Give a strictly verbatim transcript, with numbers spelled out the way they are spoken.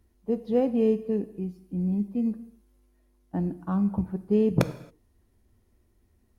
That radiator is emitting an uncomfortable